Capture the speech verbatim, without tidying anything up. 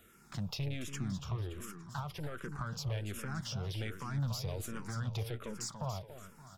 continues to improve, aftermarket parts manufacturers may find themselves in a very difficult spot